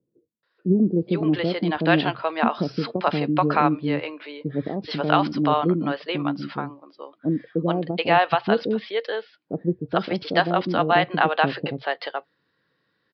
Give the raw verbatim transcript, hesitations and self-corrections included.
Jugendliche, Jugendliche, die nach Deutschland kommen, ja auch super viel Bock haben, hier irgendwie sich was aufzubauen und ein neues Leben anzufangen und so. Und egal, was alles passiert ist, ist auch wichtig, das aufzuarbeiten, aber dafür gibt es halt Therapie.